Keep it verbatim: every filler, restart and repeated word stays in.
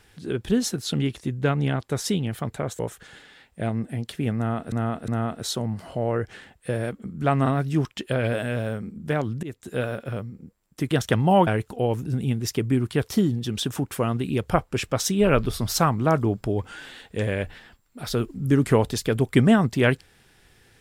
priset som gick till Danyata Singh, en fantastisk en, en kvinna na, na, som har eh, bland annat gjort eh, väldigt eh, tycker ganska magverk av den indiska byråkratin som så fortfarande är pappersbaserad och som samlar då på eh, alltså byråkratiska dokument i arkiv.